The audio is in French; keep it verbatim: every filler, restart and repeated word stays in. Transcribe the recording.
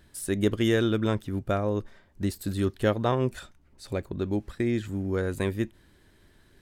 C'est Gabriel Leblanc qui vous parle des studios de Cœur d'encre sur la Côte de Beaupré. Je vous invite